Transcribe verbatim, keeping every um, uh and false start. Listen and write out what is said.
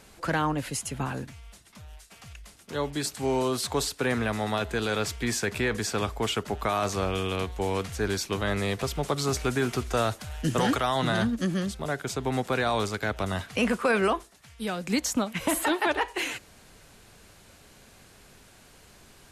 Kravne festival. Ja, v bistvu skozi spremljamo malo tele razpise, kje bi se lahko še pokazali po celi Sloveniji. Pa smo pač zasledili tudi ta uh-huh, Rock Ravne. Uh-huh, uh-huh. Smo rekli, se bomo prijavili, zakaj pa ne. In kako je bilo? Ja, odlično, super.